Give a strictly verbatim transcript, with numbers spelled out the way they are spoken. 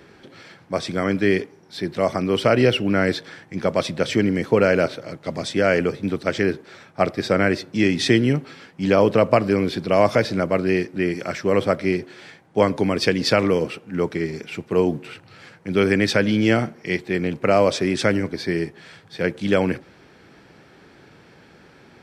Básicamente se trabaja en dos áreas, una es en capacitación y mejora de las capacidades de los distintos talleres artesanales y de diseño, y la otra parte donde se trabaja es en la parte de, de ayudarlos a que puedan comercializar los, lo que, sus productos. Entonces, en esa línea, este, en el Prado hace diez años que se, se alquila un espacio